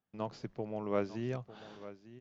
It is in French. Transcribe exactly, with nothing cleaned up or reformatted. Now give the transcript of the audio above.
Maintenant que c'est pour mon loisir,